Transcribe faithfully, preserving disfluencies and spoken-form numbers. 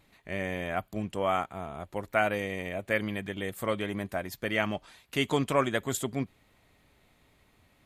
eh, appunto a, a portare a termine delle frodi alimentari. Speriamo che i controlli da questo punto